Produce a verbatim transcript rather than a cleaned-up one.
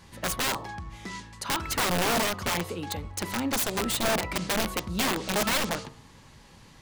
as well. Talk to a New Work Life agent to find a solution that could benefit you and your work